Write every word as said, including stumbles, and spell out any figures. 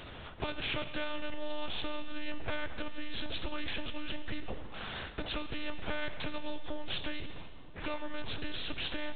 by the shutdown and loss of the impact of these installations losing people. And so the impact to the local and state governments is substantial.